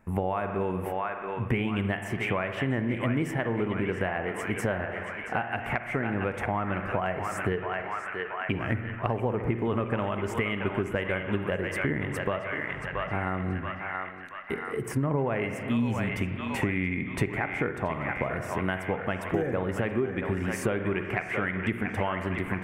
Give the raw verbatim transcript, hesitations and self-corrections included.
vibe of, vibe of being in that situation, and and this had a little bit of that. It's it's a a, a capturing of a time and a place that, you know, a lot of people are not going to understand because they don't live that experience. But um, it, it's not always easy to to to capture a time and a place, and that's what makes Paul Kelly so good, because he's so good at capturing different times and different